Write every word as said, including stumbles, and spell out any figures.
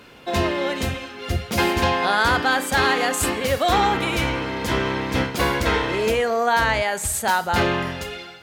Опасаясь тревоги и лая собак.